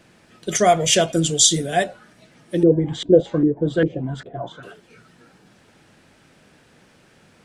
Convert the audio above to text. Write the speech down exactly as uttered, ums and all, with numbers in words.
The tribal Shetlands will see that, and you'll be dismissed from your position as councillor.